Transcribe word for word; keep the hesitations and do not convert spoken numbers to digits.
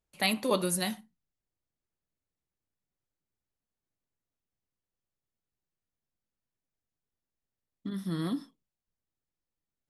Tá em todos, né? Uhum.